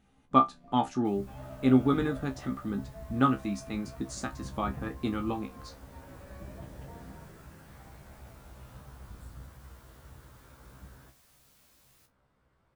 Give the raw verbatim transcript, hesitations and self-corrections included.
But, after all, in a woman of her temperament, none of these things could satisfy her inner longings.